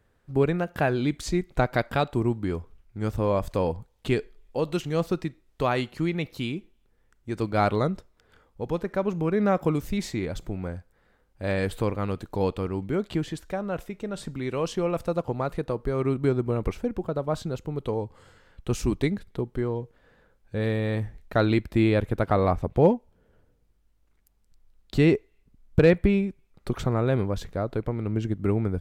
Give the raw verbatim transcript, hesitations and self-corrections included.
μπορεί να καλύψει τα κακά του Ρούμπιο. Νιώθω αυτό. Και όντως νιώθω ότι το άι κιου είναι εκεί για τον Γκάρλαντ. Οπότε κάπως μπορεί να ακολουθήσει, ας πούμε, ε, στο οργανωτικό το Ρούμπιο και ουσιαστικά να έρθει και να συμπληρώσει όλα αυτά τα κομμάτια τα οποία ο Ρούμπιο δεν μπορεί να προσφέρει, που κατά βάση είναι, ας πούμε, το, το shooting, το οποίο ε, καλύπτει αρκετά καλά, θα πω. Και πρέπει, το ξαναλέμε βασικά, το είπαμε νομίζω και την προηγούμενη